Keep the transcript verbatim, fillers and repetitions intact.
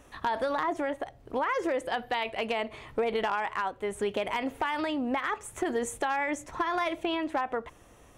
Uh, the Lazarus, Lazarus Effect, again, rated R, out this weekend. And finally, Maps to the Stars. Twilight fans, rapper